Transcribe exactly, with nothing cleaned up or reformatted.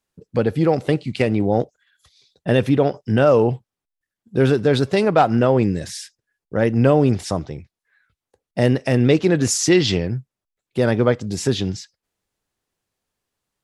but if you don't think you can, you won't. And if you don't know, there's a, there's a thing about knowing this, right? Knowing something and, and making a decision. Again, I go back to decisions.